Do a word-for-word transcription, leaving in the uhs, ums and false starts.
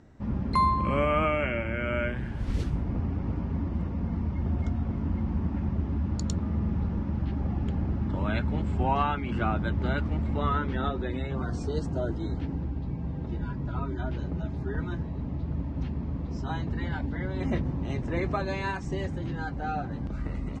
Ai, ai, ai. Tô é com fome, joga. Tô é com fome, ó. Ganhei uma cesta ó, de, de Natal já da, da firma. Só entrei na firma e entrei pra ganhar a cesta de Natal, né?